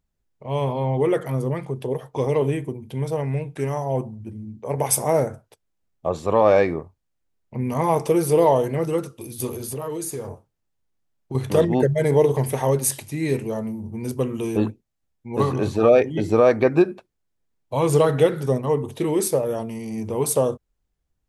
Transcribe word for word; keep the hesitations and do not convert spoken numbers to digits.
اه اه بقول لك انا زمان كنت بروح القاهره دي، كنت مثلا ممكن اقعد بالاربع ساعات. الزراعي، ايوه. ان اه على الطريق الزراعي، انما دلوقتي الز- الزراعي وسع واهتم مظبوط. كمان، برضه كان في حوادث كتير يعني بالنسبه الز- لمراقبه الزراعي الطريق. الزراعي اتجدد. اه زراعي جد ده عن اول بكتير، وسع يعني، ده وسع